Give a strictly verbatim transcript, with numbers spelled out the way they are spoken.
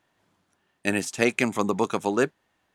And it's taken from the book of Philippians,